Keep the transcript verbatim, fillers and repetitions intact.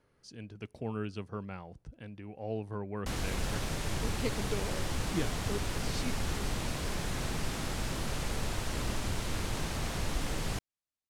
into the corners of her mouth and do all of her work there. Or kick a door. Yeah. Or she